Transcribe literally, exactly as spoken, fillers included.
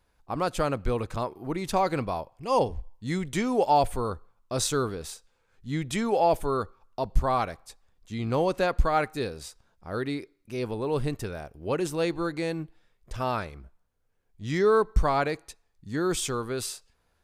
I'm not trying to build a comp. What are you talking about? No, you do offer a service. You do offer a product. Do you know what that product is? I already gave a little hint to that. What is labor again? Time. Your product, your service